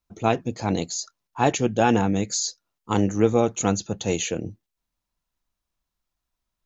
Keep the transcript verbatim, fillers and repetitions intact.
applied mechanics, hydrodynamics, and river transportation.